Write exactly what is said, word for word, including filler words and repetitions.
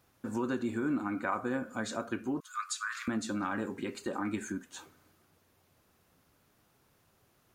wurde die Höhenangabe als Attribut an zweidimensionale Objekte angefügt.